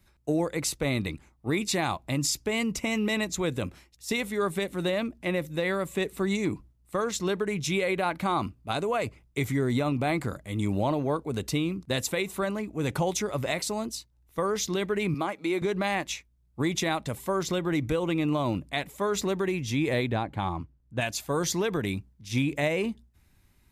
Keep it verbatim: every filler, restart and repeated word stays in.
or expanding. Reach out and spend ten minutes with them. See if you're a fit for them and if they're a fit for you. first liberty g a dot com. By the way, if you're a young banker and you want to work with a team that's faith-friendly with a culture of excellence, First Liberty might be a good match. Reach out to First Liberty Building and Loan at first liberty g a dot com. That's first liberty g a